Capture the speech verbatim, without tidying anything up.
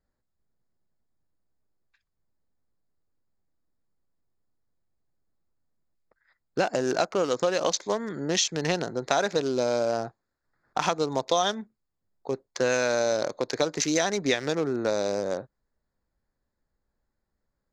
لا، الاكل الايطالي اصلا مش من هنا. ده انت عارف ال- احد المطاعم كنت آه، كنت اكلت فيه، يعني بيعملوا ال-